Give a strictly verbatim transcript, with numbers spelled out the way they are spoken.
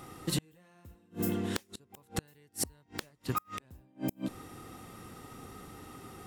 Все повторится опять опять.